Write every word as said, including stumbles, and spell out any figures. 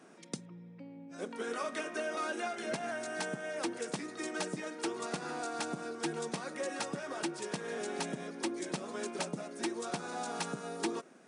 Espero que te vaya bien, aunque sin ti me siento mal. Menos mal que yo me marché, porque no me trataste igual.